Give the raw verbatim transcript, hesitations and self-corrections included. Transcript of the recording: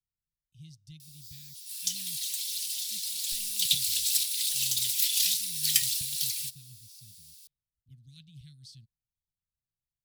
his dignity back. I mean, look, I, I grew up in baseball, and I can remember back in two thousand seven when Rodney Harrison